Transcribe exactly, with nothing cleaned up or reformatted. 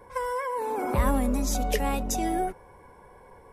Now and then she tried to